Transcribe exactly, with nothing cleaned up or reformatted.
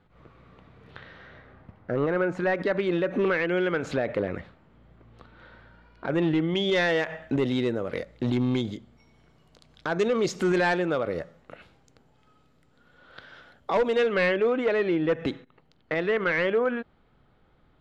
അങ്ങനെ മനസ്സിലാക്കി അപ്പോൾ ഇല്ലത്തിന് മഅനൂനെ മനസ്സിലാക്കലാണ്. അതിന് ലിമ്മിയായ ദലീൽ എന്ന് പറയാം. ലിമ്മി അതിനും ഇസ്തിദ്ലാൽ എന്ന് പറയാം. ഔ മിനൽ മഅലൂലി അലൽ ഇല്ലത്തി, അല്ലെ മഅലൂൽ